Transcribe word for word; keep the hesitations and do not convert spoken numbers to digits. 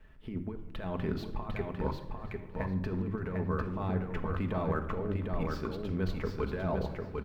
He whipped out his pocketbook and delivered over five twenty dollar gold pieces to Mister Waddell.